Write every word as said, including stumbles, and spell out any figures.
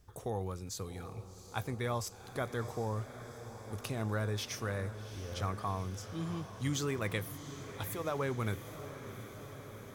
core wasn't so young. I think they all got their core with Cam Reddish, Trey, yeah. John Collins. Mm-hmm. Usually, like if I feel that way when a